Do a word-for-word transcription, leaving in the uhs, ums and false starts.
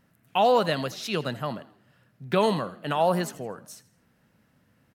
all of them with shield and helmet, Gomer and all his hordes.